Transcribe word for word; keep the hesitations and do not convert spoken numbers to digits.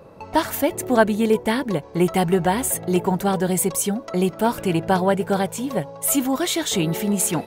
Parfaite pour habiller les tables, les tables basses, les comptoirs de réception, les portes et les parois décoratives. Si vous recherchez une finition